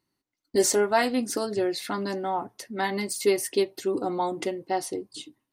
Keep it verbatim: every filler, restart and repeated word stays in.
The surviving soldiers from the north managed to escape through a mountain passage.